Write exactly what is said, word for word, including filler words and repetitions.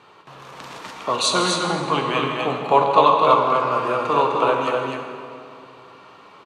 El seu incompliment comporta la pèrdua immediata del premi amic.